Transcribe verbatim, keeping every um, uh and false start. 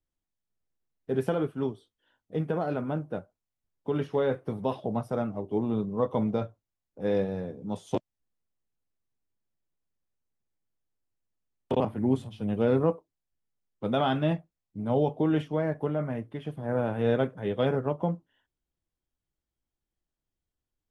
الرساله بفلوس. انت بقى لما انت كل شويه تفضحه مثلا او تقول له الرقم ده آه، نصاب فلوس عشان يغير الرقم، فده معناه ان هو كل شويه كل ما هيتكشف هي- هيرج- هيغير الرقم.